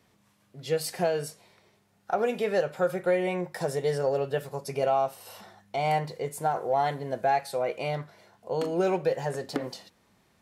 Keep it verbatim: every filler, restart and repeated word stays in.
just because I wouldn't give it a perfect rating because it is a little difficult to get off, and it's not lined in the back, so I am a little bit hesitant